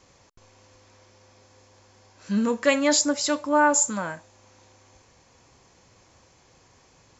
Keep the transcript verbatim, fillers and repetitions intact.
ну конечно все классно